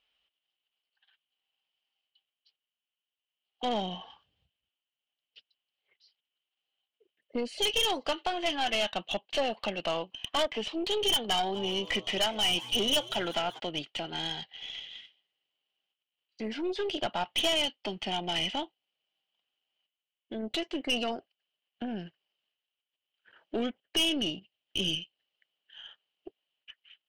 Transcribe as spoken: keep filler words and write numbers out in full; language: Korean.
어, 그 슬기로운 깜빵 생활에 약간 법자 역할로 나오, 아, 그 송중기랑 나오는 그 드라마의 게이 역할로 나왔던 애 있잖아. 그 송중기가 마피아였던 드라마에서, 음, 어쨌든 그 영, 음, 올빼미, 예.